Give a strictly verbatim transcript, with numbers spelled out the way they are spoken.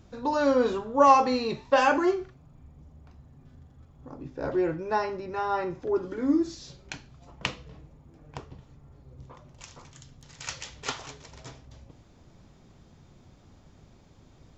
Blues, Robbie Fabry. Robbie Fabry out of ninety-nine for the Blues.